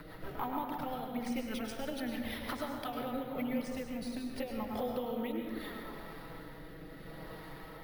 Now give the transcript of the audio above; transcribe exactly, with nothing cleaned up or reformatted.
Алматы қалалық белсенді жастары және Қазақ ұлттық аграрлық университетінің студенттерінің қолдауымен